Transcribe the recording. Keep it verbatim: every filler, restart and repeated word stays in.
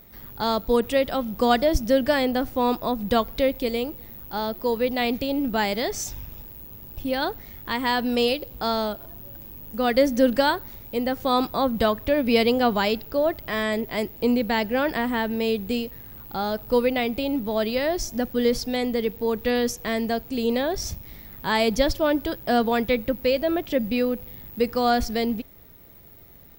a portrait of goddess Durga in the form of doctor killing uh, COVID nineteen virus. Here I have made a goddess Durga in the form of doctor wearing a white coat, and, and in the background I have made the uh, COVID nineteen warriors, the policemen, the reporters and the cleaners. I just want to uh, wanted to pay them a tribute, because when we